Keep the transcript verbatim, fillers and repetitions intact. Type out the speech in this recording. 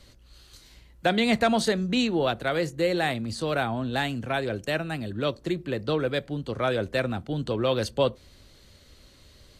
También estamos en vivo a través de la emisora online Radio Alterna en el blog doble u doble u doble u punto radio alterna punto blogspot